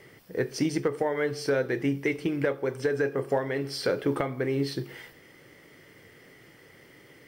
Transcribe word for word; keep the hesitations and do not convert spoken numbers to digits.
It's Easy Performance. Uh, they, they teamed up with Z Z Performance, uh, two companies.